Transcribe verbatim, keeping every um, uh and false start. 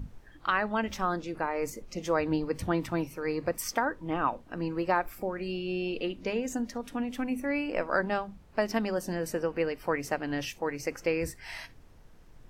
I want to challenge you guys to join me with twenty twenty-three, but start now. I mean, we got forty-eight days until twenty twenty-three, or no, by the time you listen to this, it'll be like forty-seven-ish, forty-six days.